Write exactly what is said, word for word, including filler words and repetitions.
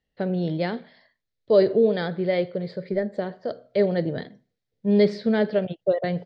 famiglia, poi una di lei con il suo fidanzato e una di me. Nessun altro amico era in